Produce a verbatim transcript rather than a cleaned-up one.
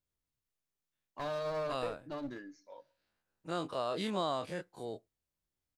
ああ、え、はなんでですか？い。なんか今結構